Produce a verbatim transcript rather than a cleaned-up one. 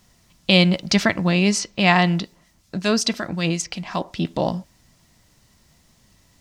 in different ways, and those different ways can help people.